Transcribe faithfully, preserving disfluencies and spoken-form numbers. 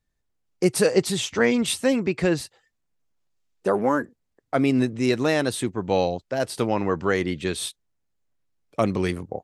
it's a it's a strange thing because there weren't. I mean, the, the Atlanta Super Bowl, that's the one where Brady just unbelievable.